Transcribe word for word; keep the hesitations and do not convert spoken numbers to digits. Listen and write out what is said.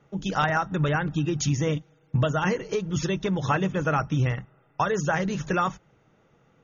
की आयात में बयान की गई चीजें बज़ाहिर एक दूसरे के मुखालिफ नजर आती हैं और इस ज़ाहिरी इख्तिलाफ